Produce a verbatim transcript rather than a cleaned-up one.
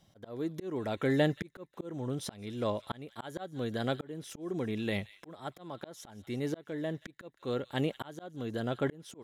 सदावैद्य रोडा कडल्यान पिकअप कर म्हणून सांगिल्लो आनी आझाद मैदाना कडेन सोड म्हणिल्लें पूण आतां म्हाका सांतिनेझा कडल्यान पिकअप कर आनी आझाद मैदाना कडेन सोड.